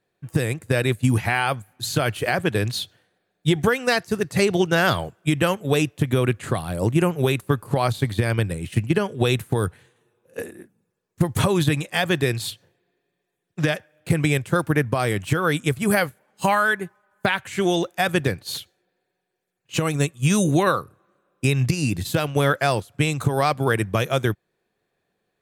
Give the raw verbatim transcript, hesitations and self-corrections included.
think that if you have such evidence, you bring that to the table now. You don't wait to go to trial. You don't wait for cross-examination. You don't wait for uh, proposing evidence that can be interpreted by a jury. If you have hard, factual evidence showing that you were indeed somewhere else, being corroborated by other